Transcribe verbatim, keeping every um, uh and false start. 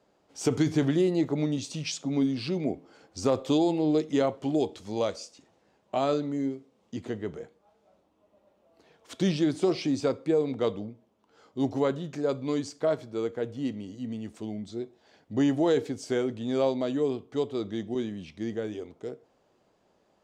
Сопротивление коммунистическому режиму затронуло и оплот власти – армию и ка гэ бэ. В тысяча девятьсот шестьдесят первом году руководитель одной из кафедр Академии имени Фрунзе, боевой офицер, генерал-майор Петр Григорьевич Григоренко,